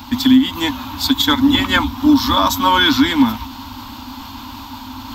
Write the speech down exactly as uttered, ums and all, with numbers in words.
телевидения с очернением ужасного режима.